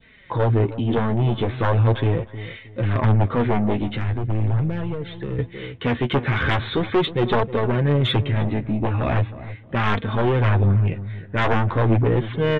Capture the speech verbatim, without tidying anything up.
کار ایرانی که سالها توی آمریکا زندگی کرده به ایران برگشته، کسی که تخصصش نجات دادن شکنجه دیده ها از دردهای روانی، روانکاوی به اسم